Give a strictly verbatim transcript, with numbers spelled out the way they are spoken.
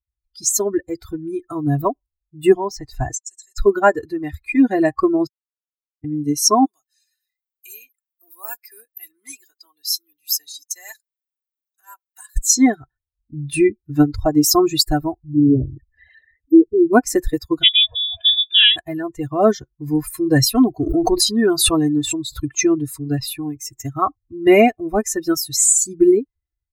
qui semble être mis en avant durant cette phase. Cette rétrograde de Mercure, elle a commencé à mi-décembre et on voit qu'elle migre dans le signe du Sagittaire à partir du vingt-trois décembre, juste avant Noël. Et on voit que cette rétrograde, elle interroge vos fondations. Donc on, on continue hein, sur la notion de structure, de fondation, et cetera. Mais on voit que ça vient se cibler